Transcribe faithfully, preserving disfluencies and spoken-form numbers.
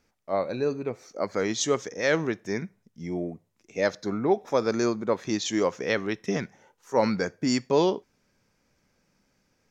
uh, a little bit of, of a history of everything. You have to look for the little bit of history of everything from the people